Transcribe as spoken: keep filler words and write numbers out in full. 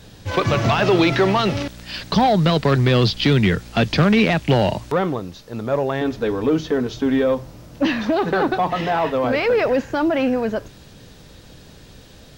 Equipment by the week or month. Call Melbourne Mills Junior, attorney at law. Gremlins in the Meadowlands, they were loose here in the studio. They're gone now, though. Maybe it was somebody who was upset.